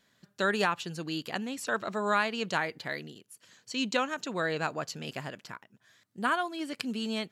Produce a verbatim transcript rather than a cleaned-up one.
thirty options a week, and they serve a variety of dietary needs, so you don't have to worry about what to make ahead of time. Not only is it convenient,